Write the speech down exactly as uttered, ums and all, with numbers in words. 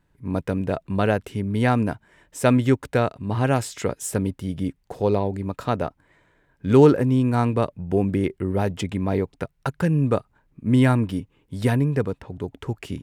ꯃꯇꯝꯗ ꯃꯔꯥꯊꯤ ꯃꯤꯌꯥꯝꯅ ꯁꯝꯌꯨꯛꯇ ꯃꯍꯥꯔꯥꯁꯇ꯭ꯔ ꯁꯃꯤꯇꯤꯒꯤ ꯈꯣꯜꯂꯥꯎꯒꯤ ꯃꯈꯥꯗ ꯂꯣꯜ ꯑꯅꯤ ꯉꯥꯡꯕ ꯕꯣꯝꯕꯦ ꯔꯥꯖ꯭ꯌꯒꯤ ꯃꯥꯌꯣꯛꯇ ꯑꯀꯟꯕ ꯃꯤꯌꯥꯝꯒꯤ ꯌꯥꯅꯤꯡꯗꯕ ꯊꯧꯗꯣꯛ ꯊꯣꯛꯈꯤ꯫